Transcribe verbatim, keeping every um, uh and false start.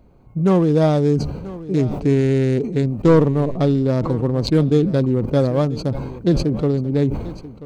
novedades este, en torno a la conformación de La Libertad Avanza, el sector de Milei.